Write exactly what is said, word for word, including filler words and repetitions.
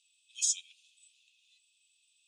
Listen.